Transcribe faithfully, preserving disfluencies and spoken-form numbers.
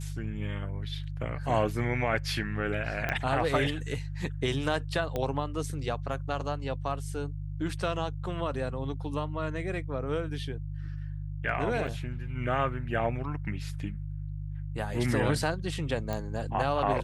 Ya hoş. Tamam. Ağzımı mı açayım böyle? Abi elin, elini açacaksın, ormandasın, yapraklardan yaparsın. Üç tane hakkın var, yani onu kullanmaya ne gerek var, öyle düşün. Ya Değil ama mi? şimdi ne yapayım? Yağmurluk mu isteyeyim? Ya işte onu Bulmuyorum. sen düşüneceksin, yani ne, ne A- alabilir?